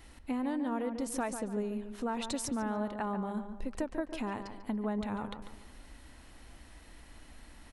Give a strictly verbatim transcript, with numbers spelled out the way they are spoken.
Anna nodded decisively, flashed a smile at Alma, picked up her cat, and went out.